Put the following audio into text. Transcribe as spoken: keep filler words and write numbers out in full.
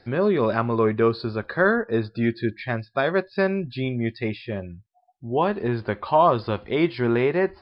Familial amyloidosis occur is due to transthyretin gene mutation. What is the cause of age-related